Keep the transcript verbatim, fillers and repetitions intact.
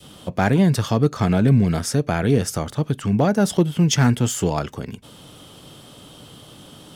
برای انتخاب کانال مناسب برای استارتاپتون باید از خودتون چند تا سوال کنید.